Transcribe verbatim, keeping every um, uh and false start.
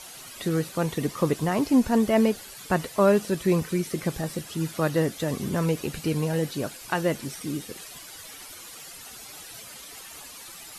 to respond to the COVID nineteen pandemic, but also to increase the capacity for the genomic epidemiology of other diseases.